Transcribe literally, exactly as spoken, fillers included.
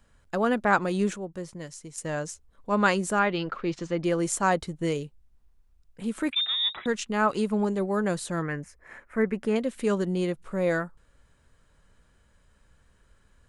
I went about my usual business, he says, while my anxiety increased as I daily sighed to thee. He frequented church now even when there were no sermons, for he began to feel the need of prayer.